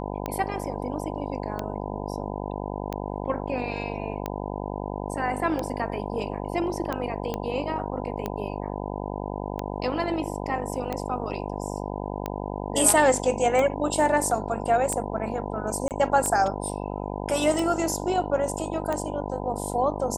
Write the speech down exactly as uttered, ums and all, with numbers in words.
Esa canción tiene un significado incluso, porque, o sea, esa música te llega, esa música, mira, te llega porque te llega. Es una de mis canciones favoritas. Y sabes que tiene mucha razón, porque a veces, por ejemplo, no sé si te ha pasado, que yo digo, Dios mío, pero es que yo casi no tengo fotos